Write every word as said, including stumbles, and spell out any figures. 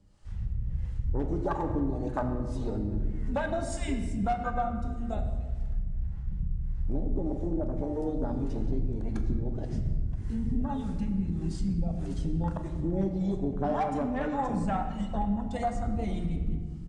okujja ko kunyoleka mu nsi yonna bano siizi bano bantu ngaffe naye gwe mukunda batongolooza mbi kyentegeera ekimu kati nayo ntegeera ensinga buli kimu neeriikukalaati nebuuza omuntu eyasabye eyindiki